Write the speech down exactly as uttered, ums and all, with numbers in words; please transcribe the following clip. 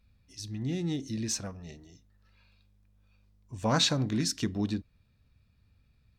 изменений или сравнений. Ваш английский будет